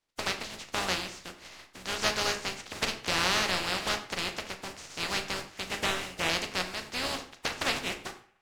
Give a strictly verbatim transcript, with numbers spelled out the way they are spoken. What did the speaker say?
Muita gente fala isso, dos adolescentes que brigaram, é uma treta que aconteceu, aí tem o filho da Angélica, meu Deus, essa é